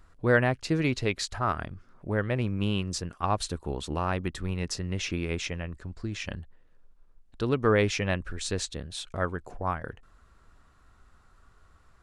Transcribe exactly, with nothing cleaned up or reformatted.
Where an activity takes time, where many means and obstacles lie between its initiation and completion, deliberation and persistence are required.